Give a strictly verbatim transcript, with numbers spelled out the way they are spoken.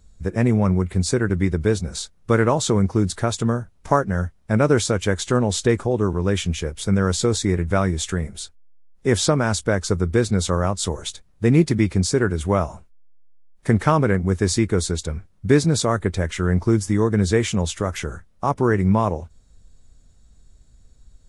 that anyone would consider to be the business, but it also includes customer, partner, and other such external stakeholder relationships and their associated value streams. If some aspects of the business are outsourced, they need to be considered as well. Concomitant with this ecosystem, business architecture includes the organizational structure, operating model,